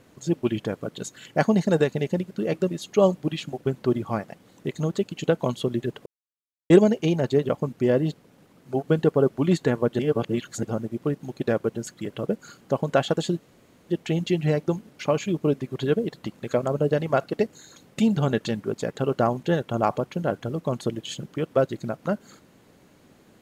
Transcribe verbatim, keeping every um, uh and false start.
হচ্ছে bullish divergence. এখন এখানে দেখেন এখানে কিন্তু একদম স্ট্রং বুলিশ মুভমেন্ট তৈরি হয় না, এখানে হচ্ছে কিছুটা কনসোলিডেট। এর মানে এই না যে যখন বেয়ারিশ মুভমেন্টের পরে বুলিশ ডাইভারজেন্স বা এই ধরনের বিপরীতমুখী ডাইভারজেন্স ক্রিয়েট হবে তখন তার সাথে সাথে যে ট্রেন্ড চেঞ্জ হয়ে একদম সরাসরি উপরের দিকে উঠে যাবে এটা ঠিক নেই। কারণ আমরা জানি মার্কেটে তিন ধরনের ট্রেন্ড রয়েছে, একটা হলো ডাউন ট্রেন্ড, একটা হলো আপার ট্রেন্ড, আর একটা হলো কনসোলিডেশন পিরিয়ড বা যেখানে আপনার